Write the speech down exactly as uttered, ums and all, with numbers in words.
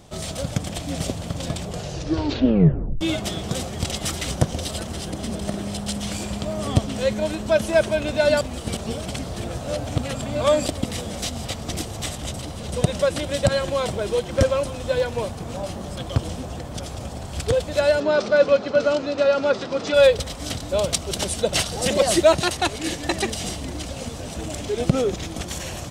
Et quand vous passez après le derrière. Hein? Quand vous êtes passé, vous venez derrière moi après. Vous récupérez le ballon, vous venez derrière moi. Vous restez derrière moi après, vous récupérez le ballon, vous venez derrière moi, c'est pour tirer. Non, c'est pas celui-là. C'est pas celui-là. C'est les bleus.